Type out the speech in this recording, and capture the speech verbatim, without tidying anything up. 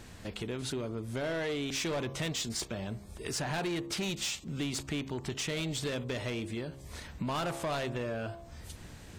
Executives who have a very short attention span. So how do you teach these people to change their behavior, modify their